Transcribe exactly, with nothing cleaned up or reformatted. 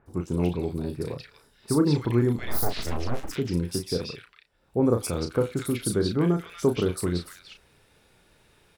возбуждено уголовное дело. Сегодня мы поговорим с Димитром Сербой. Он расскажет, как чувствует себя ребенок, что происходит